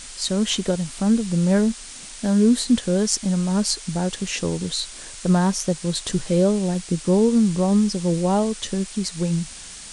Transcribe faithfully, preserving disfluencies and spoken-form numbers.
So she got in front of the mirror and loosened hers in a mass about her shoulders, the mass that was to hail like the golden bronze of a wild turkey's wing.